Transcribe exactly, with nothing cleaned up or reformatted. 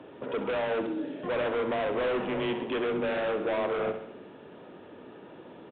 To build whatever amount of road you need to get in there, water.